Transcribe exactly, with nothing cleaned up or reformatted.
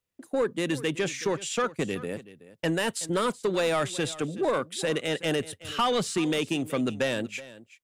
court did is they just short-circuited it, and that's not the way our system works, and, and, and it's policy making from the bench